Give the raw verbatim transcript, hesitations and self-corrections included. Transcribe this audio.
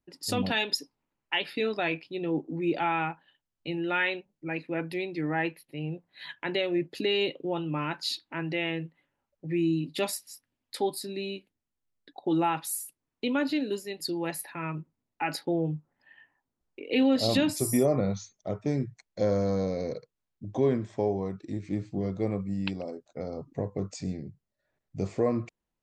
Sometimes I feel like, you know, we are in line, like we're doing the right thing, and then we play one match, and then we just totally collapse. Imagine losing to West Ham at home. It was Um, to be just, honest, I think uh going forward, if if we're gonna be like a proper team, the front